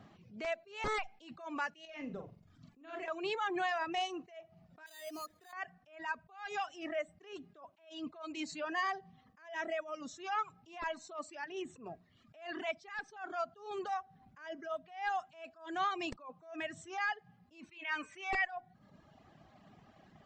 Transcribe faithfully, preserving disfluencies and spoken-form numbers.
de pie y combatiendo. Nos reunimos nuevamente para demostrar el apoyo irrestricto e incondicional a la revolución y al socialismo, el rechazo rotundo al bloqueo económico, comercial y financiero